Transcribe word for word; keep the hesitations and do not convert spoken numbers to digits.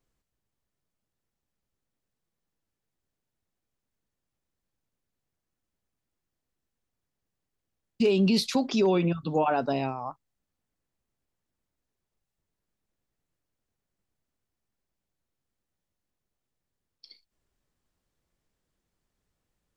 Cengiz çok iyi oynuyordu bu arada ya.